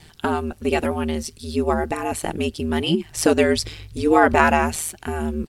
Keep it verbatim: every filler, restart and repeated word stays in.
Um, the other one is you are a badass at making money. So there's you are a badass um,